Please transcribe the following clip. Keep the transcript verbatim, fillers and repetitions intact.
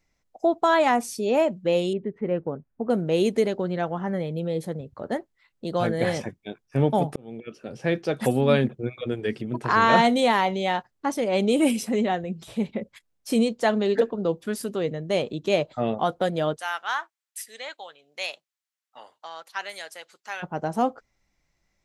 코바야시의 메이드 드래곤 혹은 메이 드래곤이라고 하는 애니메이션이 있거든. 잠깐, 이거는 잠깐. 어 제목부터 뭔가 자- 살짝 거부감이 드는 거는 내 기분 탓인가? 아니야, 아니야. 사실 애니메이션이라는 게 진입 장벽이 조금 높을 수도 있는데 이게 어, 어떤 여자가 드래곤인데 어, 어, 다른 여자의 부탁을 받아서